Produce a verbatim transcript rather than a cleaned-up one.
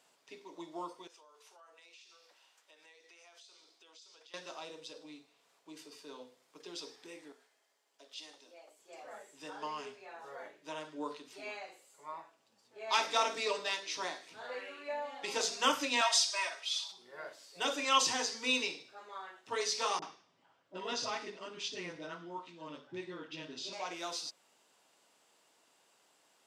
people we work with or for our nation, and they, they have some, there are some agenda items that we, we fulfill, but there's a bigger agenda yes, yes. than mine right. that I'm working for. Yes. Come on. Yes. I've got to be on that track. Hallelujah. Because nothing else matters. Yes. Nothing else has meaning. Come on. Praise God. Unless I can understand that I'm working on a bigger agenda. Somebody yes. else's